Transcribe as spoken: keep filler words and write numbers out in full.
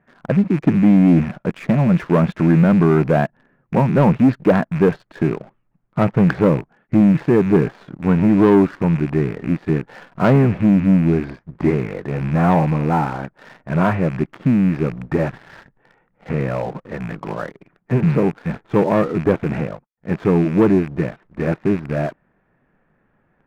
I think it can be a challenge for us to remember that, well, no, he's got this too. I think so. He said this when he rose from the dead. He said, I am he who was dead, and now I'm alive, and I have the keys of death, hell, and the grave. And so, so our death and hell. And so what is death? Death is that